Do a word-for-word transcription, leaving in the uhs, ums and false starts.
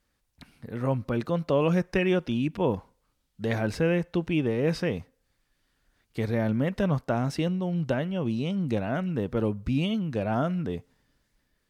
romper con todos los estereotipos, dejarse de estupideces, que realmente nos están haciendo un daño bien grande, pero bien grande.